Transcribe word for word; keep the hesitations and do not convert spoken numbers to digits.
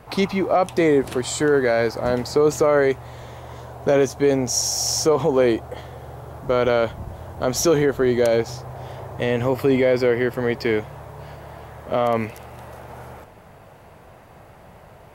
Keep you updated for sure, guys. I'm so sorry that it's been so late, but uh, I'm still here for you guys, and hopefully you guys are here for me too. Um,